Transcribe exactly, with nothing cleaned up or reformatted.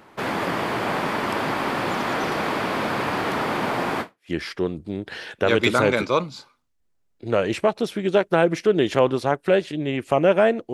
Vier Stunden. Ja, Damit wie ist lange denn halt, sonst? na, ich mache das wie gesagt eine halbe Stunde. Ich hau das Hackfleisch in die Pfanne rein